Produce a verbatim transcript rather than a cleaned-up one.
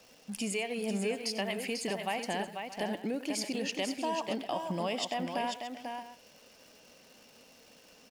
die Serie hier mögt, dann empfehlt sie doch weiter, damit möglichst viele Stempler und auch Neustempler